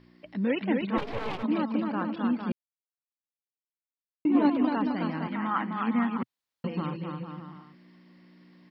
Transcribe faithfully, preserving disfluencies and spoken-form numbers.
အမေရိကန်ပြည်ထောင်စုကုလသမဂ္ဂခီးစဉ်ကုလသမဂ္ဂဆိုင်ရာမြန်မာအမြဲတမ်းကိုယ်စားလှယ်